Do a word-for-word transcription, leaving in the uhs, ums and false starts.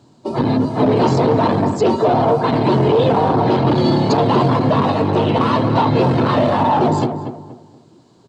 Tirando mis manos.